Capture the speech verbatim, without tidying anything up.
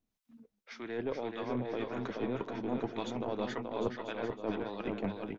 Шүрәле алдаган кайбер кешеләр кызның туктасында адашып калып һәлак тә булалар икән.